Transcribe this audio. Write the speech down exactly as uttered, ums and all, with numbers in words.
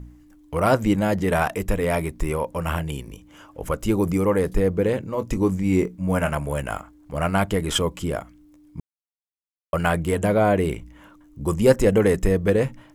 Ũrathiĩ na njĩra ĩtarĩ ya gĩtĩo ona hanini. Ũbatiĩ gũthiĩ ũrorete mbere no ti gũthiĩ mwena na mwena. Mwana nake agĩcokia, ona ngĩendaga rĩ, ngũthiĩ atĩa ndorete mbere